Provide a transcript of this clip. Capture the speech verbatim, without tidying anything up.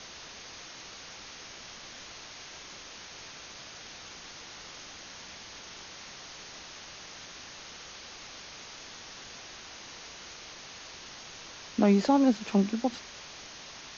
나 이사하면서 전기버스